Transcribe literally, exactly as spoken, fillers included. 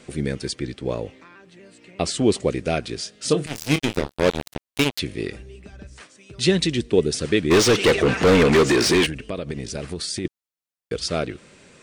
movimento espiritual. As suas qualidades são visíveis a olhos de quem te vê. Diante de toda essa beleza que acompanha o meu desejo de parabenizar você pelo aniversário,